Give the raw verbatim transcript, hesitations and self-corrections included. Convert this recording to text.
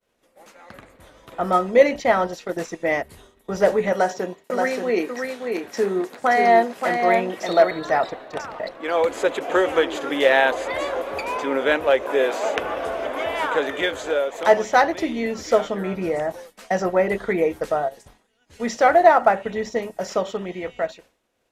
Among many challenges for this event was that we had less than three, less than weeks, three weeks to plan, to plan and bring celebrities out to participate. You know, it's such a privilege to be asked to an event like this because it gives... Uh, I decided to use social media as a way to create the buzz. We started out by producing a social media press release.